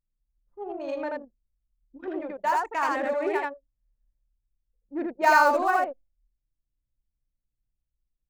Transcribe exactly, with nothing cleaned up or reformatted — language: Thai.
พรุ่งนี้มันมันหยุดราชการแล้วรู้ยังหยุดยาวด้วย